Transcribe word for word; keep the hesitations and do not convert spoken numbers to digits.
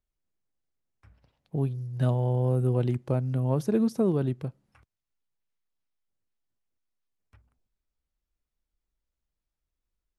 Uy, no, Dua Lipa, no. ¿A usted le gusta Dua Lipa?